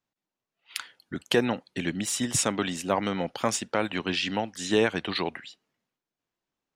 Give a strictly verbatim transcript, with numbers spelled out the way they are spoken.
Le canon et le missile symbolisent l'armement principal du régiment d'hier et d'aujourd'hui.